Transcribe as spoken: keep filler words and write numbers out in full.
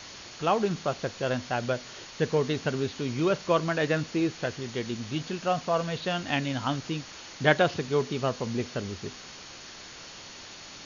cloud infrastructure and cyber security service to U S government agencies, facilitating digital transformation and enhancing data security for public services.